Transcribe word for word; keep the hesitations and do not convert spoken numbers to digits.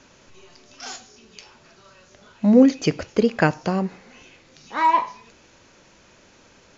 мультик три кота